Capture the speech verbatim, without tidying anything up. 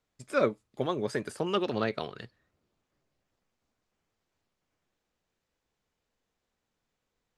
実はごまんごせんってそんなこともないかもね。